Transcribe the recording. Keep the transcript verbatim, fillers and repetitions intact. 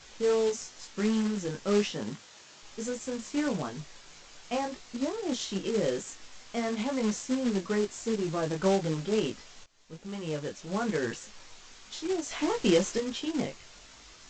hills, streams, and ocean, is a sincere one. And young as she is, and having seen the great city by the Golden Gate, with many of its wonders, she is happiest in Cheenik.